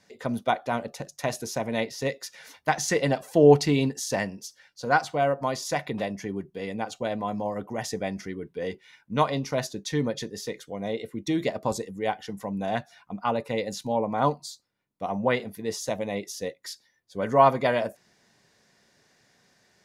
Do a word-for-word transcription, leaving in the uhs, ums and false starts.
it comes back down to t- Testa seven eighty-six. That's sitting at fourteen cents. So that's where my second entry would be, and that's where my more aggressive entry would be. I'm not interested too much at the six eighteen. If we do get a positive reaction from there, I'm allocating small amounts, but I'm waiting for this seven eighty-six. So I'd rather get it at